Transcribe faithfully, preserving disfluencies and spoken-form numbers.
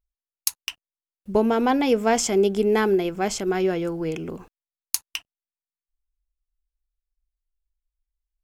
Boma ma Naivasha nigi nam Naivasha ma ywayo welo.